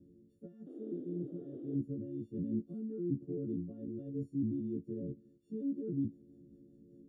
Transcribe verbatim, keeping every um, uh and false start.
Information and reported by Legacy Media Today, June thirtieth.